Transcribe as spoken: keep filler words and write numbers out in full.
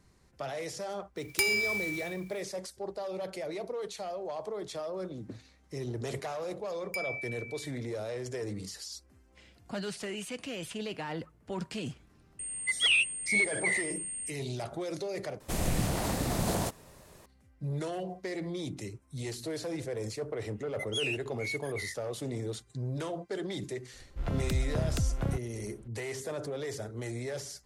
para esa pequeña o mediana empresa exportadora que había aprovechado o ha aprovechado el, el mercado de Ecuador para obtener posibilidades de divisas. Cuando usted dice que es ilegal, ¿por qué? Es ilegal porque el acuerdo de cartel no permite, y esto es a diferencia, por ejemplo, del acuerdo de libre comercio con los Estados Unidos, no permite medidas eh, de esta naturaleza, medidas